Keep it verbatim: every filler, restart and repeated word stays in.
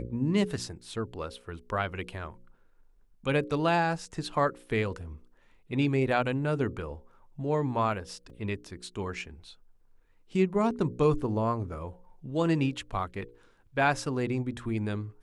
magnificent surplus for his private account. But at the last his heart failed him, and he made out another bill, more modest in its extortions. He had brought them both along, though, one in each pocket, vacillating between them,